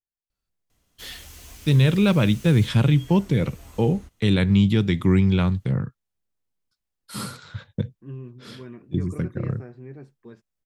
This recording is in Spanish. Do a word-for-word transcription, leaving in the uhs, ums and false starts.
Tener la varita de Harry Potter o el anillo de Green Lantern. Mm, bueno, Eso yo creo está que tú ya cabrón. sabes mi respuesta.